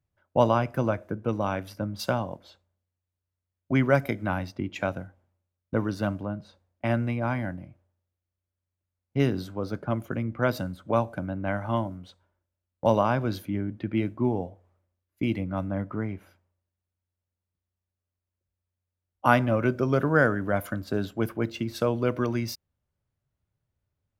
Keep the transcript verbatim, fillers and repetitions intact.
while I collected the lives themselves. We recognized each other, the resemblance and the irony. His was a comforting presence welcome in their homes, while I was viewed to be a ghoul feeding on their grief. I noted the literary references with which he so liberally